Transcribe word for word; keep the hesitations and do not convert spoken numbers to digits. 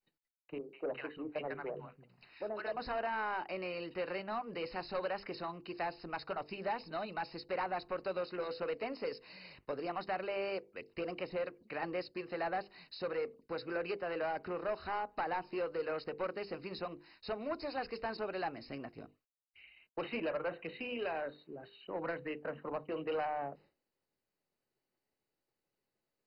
que, que las que se utilizan habitualmente. Bueno, entramos ahora en el terreno de esas obras que son quizás más conocidas, ¿no?, y más esperadas por todos los obetenses. Podríamos darle, tienen que ser grandes pinceladas sobre, pues, Glorieta de la Cruz Roja, Palacio de los Deportes, en fin, son, son muchas las que están sobre la mesa, Ignacio. Pues sí, la verdad es que sí, las, las obras de transformación de la